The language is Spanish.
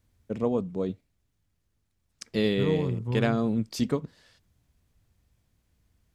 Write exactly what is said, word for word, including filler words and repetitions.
el Robot Boy, Robot eh, que Boy. era un chico